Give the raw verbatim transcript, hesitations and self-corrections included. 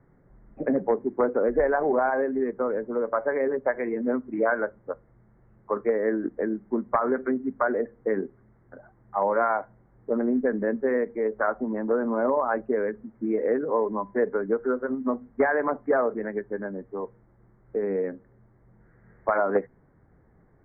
Por supuesto, esa es la jugada del director. Eso lo que pasa es que él está queriendo enfriar la situación, porque el, el culpable principal es él. Ahora, con el intendente que está asumiendo de nuevo, hay que ver si sigue él o no sé, pero yo creo que no, ya demasiado tiene que ser en eso eh, para ver.